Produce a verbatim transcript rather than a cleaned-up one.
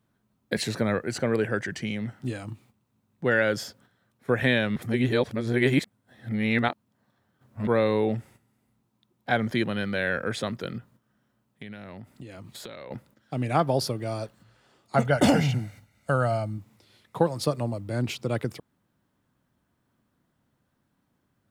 it's just gonna it's gonna really hurt your team. Yeah. Whereas for him, throw Adam Thielen in there or something, you know. Yeah. So I mean, I've also got I've got Christian or um, Cortland Sutton on my bench that I could throw.